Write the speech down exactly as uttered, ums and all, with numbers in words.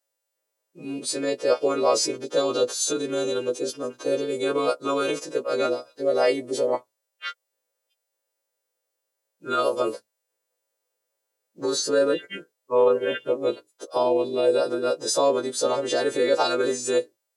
سمعت حوار العصير بتاعه ده هتتصدم يعني لما تسمع. بتهيألي الإجابة لو عرفت تبقى جدع، تبقى لعيب بصراحة. لا غلط. بص بقى يا باشا. هو الريحة غلط. اه والله لا لا لا، دي صعبة دي بصراحة، مش عارف هي جت على بالي ازاي.